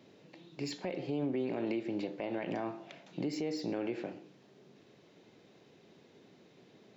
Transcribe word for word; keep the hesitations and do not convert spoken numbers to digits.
Despite him being on leave in Japan right now, this year's no different.